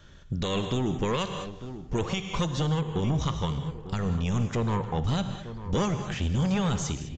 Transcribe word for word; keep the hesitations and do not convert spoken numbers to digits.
দলটোৰ ওপৰত প্ৰশিক্ষকজনৰ অনুশাসন আৰু নিয়ন্ত্ৰণৰ অভাৱ বৰ ঘৃণনীয় আছিল।